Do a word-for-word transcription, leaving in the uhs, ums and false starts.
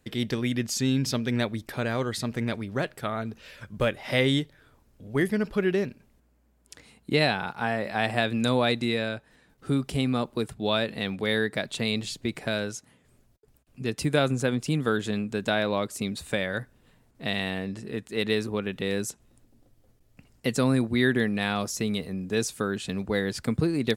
like a deleted scene, something that we cut out or something that we retconned, but hey, we're going to put it in. Yeah, I, I have no idea who came up with what and where it got changed, because the two thousand seventeen version, the dialogue seems fair, and it it is what it is. It's only weirder now seeing it in this version where it's completely different